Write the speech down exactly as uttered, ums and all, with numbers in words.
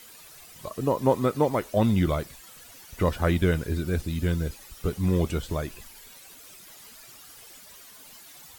not not not like on you, like, Josh, how you doing? Is it this? Are you doing this? But more just like,